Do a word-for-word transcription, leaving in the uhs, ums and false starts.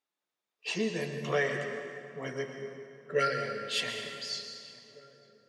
He then played with the Graham James.